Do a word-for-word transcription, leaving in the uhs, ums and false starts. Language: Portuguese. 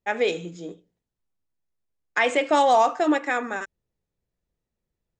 Tá verde. Aí você coloca uma camada